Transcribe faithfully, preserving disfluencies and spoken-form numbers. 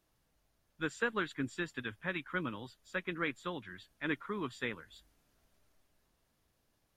The settlers consisted of petty criminals, second-rate soldiers, and a crew of sailors.